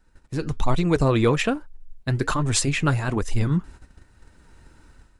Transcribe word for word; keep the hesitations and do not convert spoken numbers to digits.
Is it the parting with Alyosha? And the conversation I had with him?